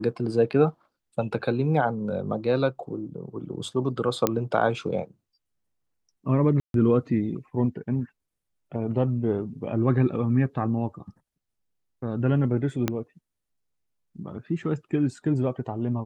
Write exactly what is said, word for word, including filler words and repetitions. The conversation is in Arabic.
الحاجات اللي زي كده. فانت كلمني عن مجالك وال... وال- واسلوب الدراسة اللي انت عايشه يعني. انا بدرس دلوقتي فرونت اند. ده ب- بقى الواجهه الاماميه بتاع المواقع. فده اللي انا بدرسه دلوقتي. بقى في شويه سكيلز سكيلز بقى بتتعلمها